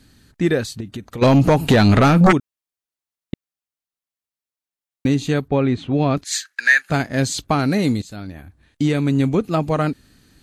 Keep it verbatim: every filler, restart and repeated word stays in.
Tidak sedikit kelompok yang ragu. Indonesia Police Watch, Neta Espane misalnya, ia menyebut laporan